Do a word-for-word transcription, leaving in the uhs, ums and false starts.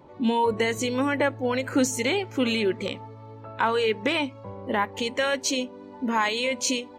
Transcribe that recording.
ମୋ ଉଦାସୀ ମୁହଁଟା ପୁଣି ଖୁସିରେ ଫୁଲି ଉଠେ। ଆଉ ଏବେ ରାକ୍ଷୀ ତ ଅଛି, ଭାଇ ଅଛି,